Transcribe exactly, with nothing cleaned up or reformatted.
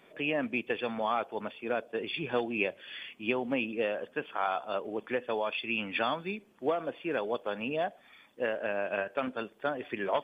قيام بتجمعات ومسيرات جهوية يومي تسعة وثلاثة وعشرين جانفي، ومسيرة وطنية في